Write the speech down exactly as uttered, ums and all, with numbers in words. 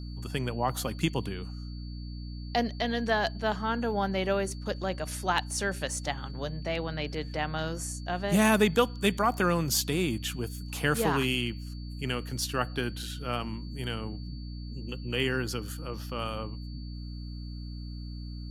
the thing that walks like people do. And and in the, the Honda one, they'd always put like a flat surface down, wouldn't they, when they did demos of it? Yeah, they built they brought their own stage with carefully, yeah. you know, constructed, um, you know, layers of of uh,